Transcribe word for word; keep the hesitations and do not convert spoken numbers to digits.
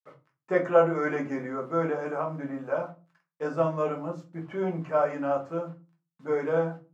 Tekrar öyle geliyor. Böyle elhamdülillah ezanlarımız bütün kainatı böyle